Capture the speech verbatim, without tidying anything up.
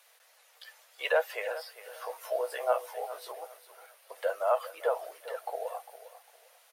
Jeder Vers wird vom Vorsänger vorgesungen und danach wiederholt der Chor.